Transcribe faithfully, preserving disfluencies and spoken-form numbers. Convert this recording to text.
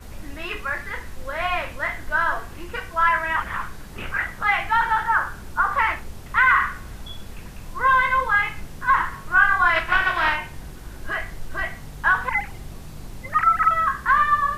Me versus Flag. Let's go. You can fly around now. Me versus Flag. Go, go, go. Okay. Ah. Run away. Ah. Run away. Run away. Put, put. Okay. Ah. Ah.